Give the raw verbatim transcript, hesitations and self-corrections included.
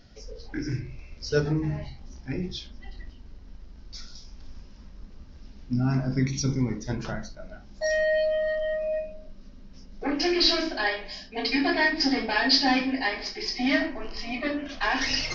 Seven, eight, nine. I think it's something like ten tracks down there. Untergeschoss eins mit Übergang zu den Bahnsteigen eins bis vier und sieben, acht,